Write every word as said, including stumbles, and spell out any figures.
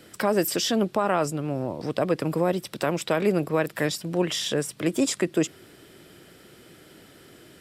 сказать совершенно по-разному вот об этом говорите, потому что Алина говорит, конечно, больше с политической точки.